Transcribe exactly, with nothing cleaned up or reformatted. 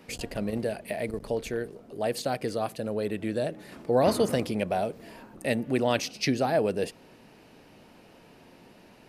to come into agriculture. Livestock is often a way to do that. But we're also thinking about, and we launched Choose Iowa this